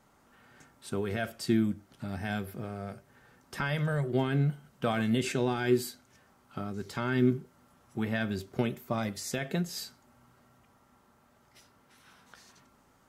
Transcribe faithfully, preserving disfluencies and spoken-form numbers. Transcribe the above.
So we have to uh, have uh, timer one dot initialize. Uh, the time we have is zero point five seconds.